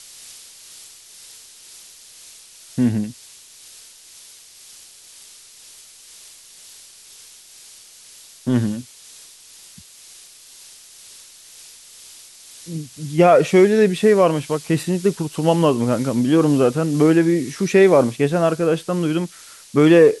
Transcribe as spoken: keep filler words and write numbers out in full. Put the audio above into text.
Hı hı. Hı hı. Ya şöyle de bir şey varmış bak, kesinlikle kurtulmam lazım kankam, biliyorum zaten böyle bir şu şey varmış, geçen arkadaştan duydum böyle.